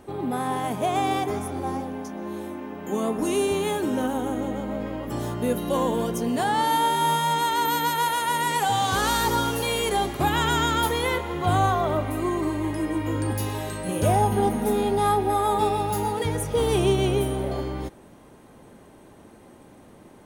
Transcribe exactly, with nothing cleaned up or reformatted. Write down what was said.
My head is light. Were we in love before tonight? Oh, I don't need a crowded ballroom. Everything I want